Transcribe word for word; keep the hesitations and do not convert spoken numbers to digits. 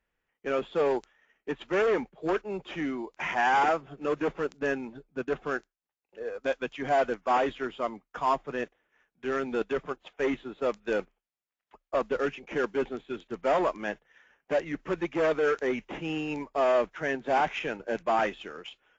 You know, so it's very important to have, no different than the different, uh, that, that you had advisors, I'm confident, during the different phases of the, of the urgent care business's development, that you put together a team of transaction advisors